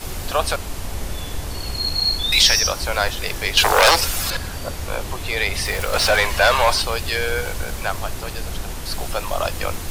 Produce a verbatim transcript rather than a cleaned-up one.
is egy racionális lépés volt Putyin részéről szerintem az, hogy nem hagyta, hogy ez a scopen maradjon.